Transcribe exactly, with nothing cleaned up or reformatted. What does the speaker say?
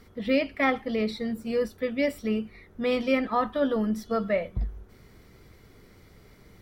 Rate calculations used previously mainly on auto loans were bad.